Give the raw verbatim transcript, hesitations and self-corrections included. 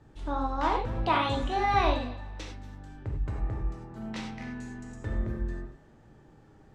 For tiger.